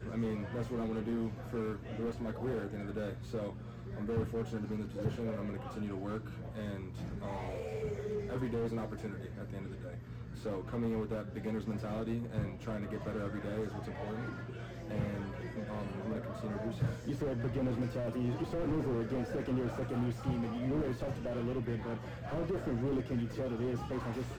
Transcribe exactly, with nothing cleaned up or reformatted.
I mean, that's what I want to do for the rest of my career at the end of the day. So I'm very fortunate to be in this position, and I'm going to continue to work, and um, every day is an opportunity at the end of the day. So coming in with that beginner's mentality and trying to get better every day is what's important, and um, I'm going to continue to do so. You said beginner's mentality. You're starting over again, second year, second new scheme, and you already talked about it a little bit, but how different really can you tell it is based on just